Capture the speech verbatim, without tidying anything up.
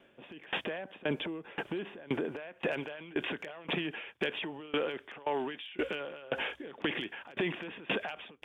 six steps and to this and that, and then it's a guarantee that you will uh, grow rich uh, quickly. I think this is absolutely